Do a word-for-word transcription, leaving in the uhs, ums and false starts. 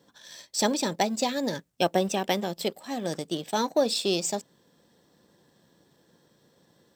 想不想搬家呢？要搬家搬到最快乐的地方，或许 South